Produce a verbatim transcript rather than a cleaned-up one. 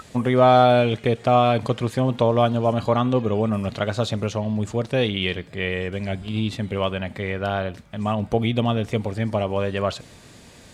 Un rival que está en construcción, todos los años va mejorando, pero bueno, en nuestra casa siempre somos muy fuertes y el que venga aquí siempre va a tener que dar un poquito más del cien por cien para poder llevarse.